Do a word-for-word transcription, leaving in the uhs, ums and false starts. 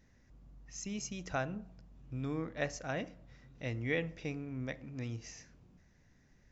C C Tan Noor S I and Yuen Peng Mcneice